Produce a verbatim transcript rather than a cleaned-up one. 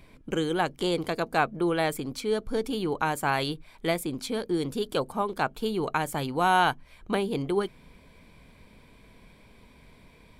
หรือหลักเกณฑ์การกำกับดูแลสินเชื่อเพื่อที่อยู่อาศัยและสินเชื่ออื่นที่เกี่ยวข้องกับที่อยู่อาศัยว่าไม่เห็นด้วย